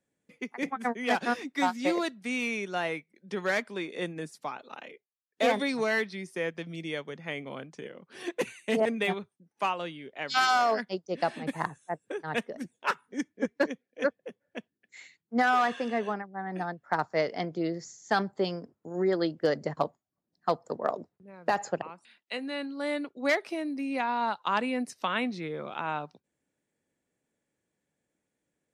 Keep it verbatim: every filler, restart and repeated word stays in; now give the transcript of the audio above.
Yeah, because you would be like directly in the spotlight. Yeah. Every word you said, the media would hang on to, and yeah. they would follow you everywhere. Oh, they dig up my past. That's not good. No, I think I want to run a nonprofit and do something really good to help help the world. Yeah, that's, that's what awesome. I. And then, Lynn, where can the uh, audience find you? Uh,